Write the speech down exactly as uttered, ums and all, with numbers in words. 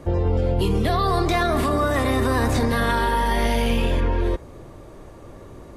You know I'm down for whatever tonight.